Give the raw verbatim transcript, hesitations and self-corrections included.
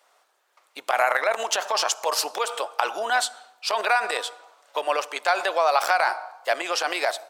Y para arreglar muchas cosas, por supuesto, algunas son grandes, como el Hospital de Guadalajara, que amigos y amigas,